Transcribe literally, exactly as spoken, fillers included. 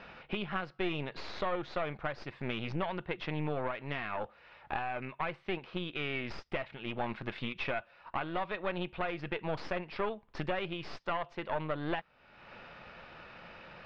He has been so, so impressive for me. He's not on the pitch anymore right now. Um, I think he is definitely one for the future. I love it when he plays a bit more central. Today he started on the left.